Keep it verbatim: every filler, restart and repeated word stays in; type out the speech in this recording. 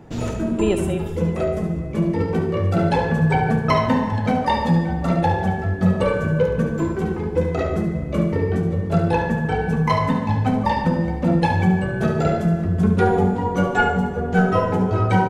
Be a safe.